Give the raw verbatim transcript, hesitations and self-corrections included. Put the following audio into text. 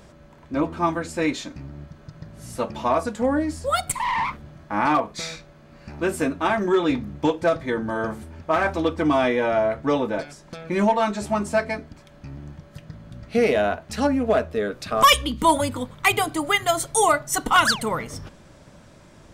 No conversation. Suppositories? What? Ouch. Listen, I'm really booked up here, Merv. I have to look through my uh, Rolodex. Can you hold on just one second? Hey, uh, tell you what there, Tom. Fight me, Bullwinkle! I don't do windows or suppositories!